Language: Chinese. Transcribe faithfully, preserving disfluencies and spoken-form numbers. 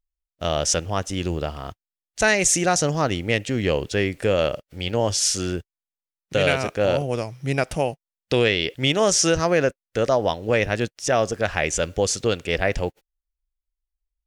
呃神话记录的哈。在希腊神话里面就有这个米诺斯的这个，哦，我懂，米纳托。对，米诺斯他为了得到王位，他就叫这个海神波士顿给他一头